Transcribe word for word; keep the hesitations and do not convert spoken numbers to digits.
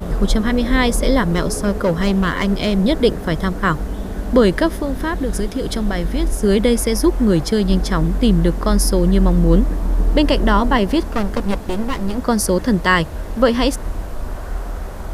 không hai hai sẽ là mẹo soi cầu hay mà anh em nhất định phải tham khảo. Bởi các phương pháp được giới thiệu trong bài viết dưới đây sẽ giúp người chơi nhanh chóng tìm được con số như mong muốn. Bên cạnh đó, bài viết còn cập nhật đến bạn những con số thần tài. Vậy hãy